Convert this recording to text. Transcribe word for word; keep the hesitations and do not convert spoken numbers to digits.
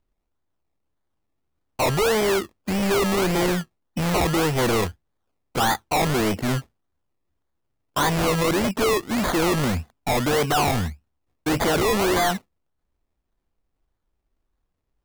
Ọ bụghị ihe niile mmadụ hụrụ ka ọ na-ekwu. Anyị nwere ike iso unu ọdụ ebe ahụ? Ị chọrọ ịhụ ya?